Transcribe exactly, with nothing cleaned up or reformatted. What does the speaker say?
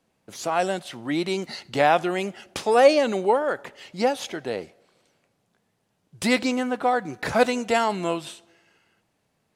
Silence, reading, gathering, play and work. Yesterday, digging in the garden, cutting down those